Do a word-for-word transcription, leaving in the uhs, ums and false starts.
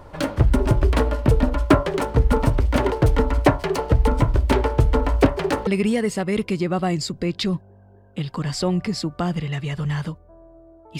La alegría de saber que llevaba en su pecho el corazón que su padre le había donado. Y